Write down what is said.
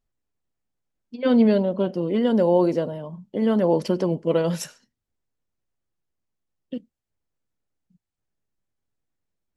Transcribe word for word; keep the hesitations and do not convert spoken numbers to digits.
이 년이면은 그래도 일 년에 오억이잖아요. 일 년에 오억 절대 못 벌어요.